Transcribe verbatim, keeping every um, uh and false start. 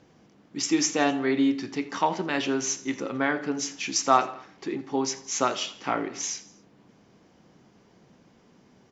We still stand ready to take countermeasures if the Americans should start to impose such tariffs.